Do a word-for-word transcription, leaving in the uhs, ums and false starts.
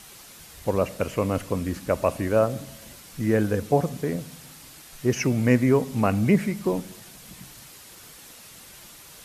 por las personas con discapacidad, y el deporte es un medio magnífico